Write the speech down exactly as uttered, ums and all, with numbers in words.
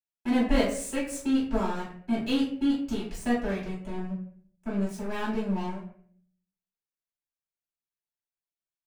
An abyss six feet broad and eight feet deep separated them from the surrounding wall.